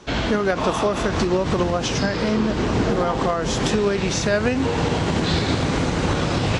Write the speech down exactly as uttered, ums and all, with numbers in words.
Here we got the four fifty local to West Trenton, rail cars two eighty-seven.